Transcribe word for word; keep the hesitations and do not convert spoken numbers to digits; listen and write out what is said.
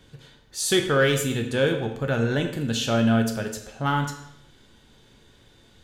Super easy to do. We'll put a link in the show notes, but it's plant